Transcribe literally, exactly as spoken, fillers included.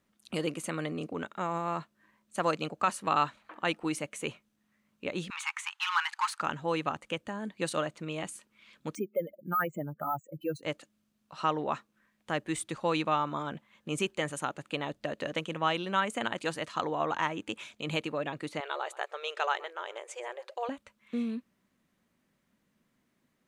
jotenkin semmoinen, niin kuin, uh, sä voit niin kuin kasvaa aikuiseksi ja ihmiseksi ilman, että koskaan hoivaat ketään, jos olet mies. Mutta sitten naisena taas, että jos et halua tai pysty hoivaamaan, niin sitten sä saatatkin näyttäytyä jotenkin vaillinaisena, että jos et halua olla äiti, niin heti voidaan kyseenalaistaa, että no minkälainen nainen sinä nyt olet. Mm-hmm.